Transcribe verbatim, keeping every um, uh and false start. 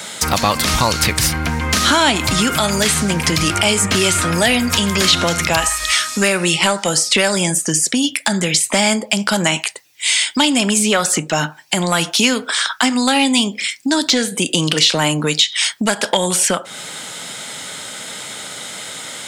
about politics. Hi, you are listening to the S B S Learn English podcast, where we help Australians to speak, understand and connect. My name is Josipa, and like you, I'm learning not just the English language, but also